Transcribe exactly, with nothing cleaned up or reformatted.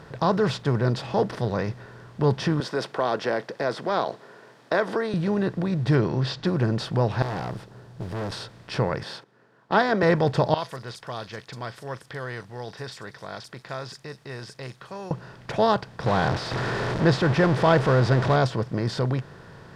Other students, hopefully, will choose this project as well. Every unit we do, students will have this choice. I am able to offer this project to my fourth period world history class because it is a co-taught class. Mister Jim Pfeiffer is in class with me, so we